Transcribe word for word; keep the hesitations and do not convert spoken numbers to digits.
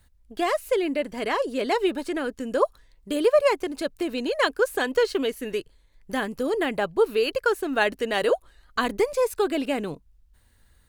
Gas cylinder ధర ఎలా విభజన అవుతుందో డెలివరీ అతను చెప్తే విని నాకు సంతోషమేసింది. దాంతో నా డబ్బు వేటి కోసం వాడుతున్నారో అర్థం చేసుకోగలిగాను.